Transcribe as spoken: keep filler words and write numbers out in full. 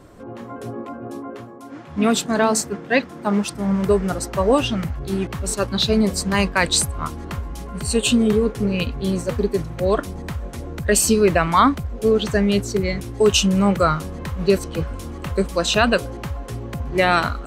Мне очень понравился этот проект, потому что он удобно расположен и по соотношению цена и качество. Здесь очень уютный и закрытый двор, красивые дома, вы уже заметили. Очень много детских крутых площадок для